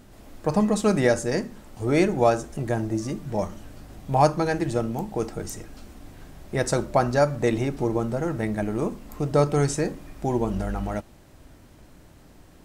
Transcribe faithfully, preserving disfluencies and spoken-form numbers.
प्रथम प्रश्न दिया আছে Where was Gandhiji born? महात्मा गांधीर जन्म कत হৈছিল ইয়াত চাওক पंजाब दिल्ली पोरबंदर और बेंगालुरु শুদ্ধ উত্তৰ হৈছে পোৰবন্দৰ নামৰ